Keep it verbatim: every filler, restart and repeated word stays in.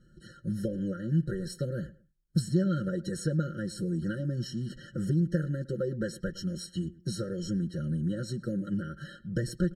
V online priestore vzdelávajte seba aj svojich najmenších v internetovej bezpečnosti zrozumiteľným jazykom na bezpeč